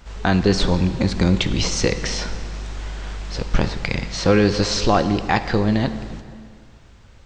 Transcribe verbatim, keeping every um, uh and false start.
and this one is going to be six. So press OK. So there's a slightly echo in it.